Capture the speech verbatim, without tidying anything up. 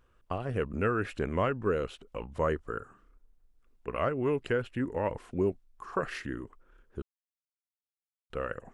I have nourished in my breast a viper, but I will cast you off, will crush you, his style.